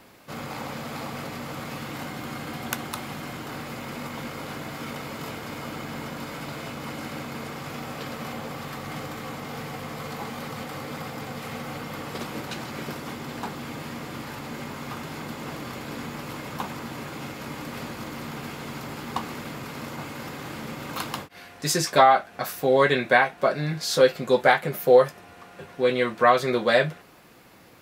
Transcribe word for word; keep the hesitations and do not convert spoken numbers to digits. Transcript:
This has got a forward and back button so it can go back and forth when you're browsing the web.